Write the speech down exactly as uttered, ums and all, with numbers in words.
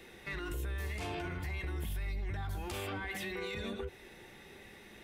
Ain't a thing, there ain't a thing that will frighten you.